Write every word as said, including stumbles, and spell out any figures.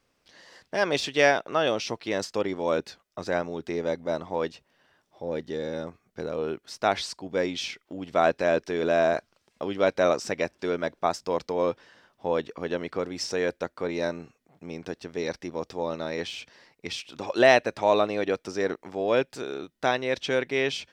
Nem, és ugye nagyon sok ilyen sztori volt az elmúlt években, hogy, hogy uh, például Stash Skube is úgy vált el tőle, úgy vált el a Szegedtől, meg Pastortól, hogy, hogy amikor visszajött, akkor ilyen, mint hogyha vért ivott volna, és, és lehetett hallani, hogy ott azért volt tányércsörgés,